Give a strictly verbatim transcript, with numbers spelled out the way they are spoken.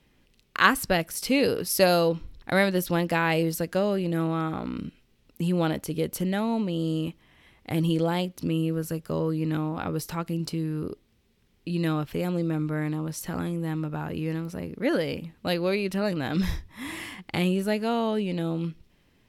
aspects too. So I remember this one guy who was like, oh, you know, um, he wanted to get to know me and he liked me. He was like, oh, you know, I was talking to, you know, a family member and I was telling them about you. And I was like, really? Like, what were you telling them? And he's like, oh, you know,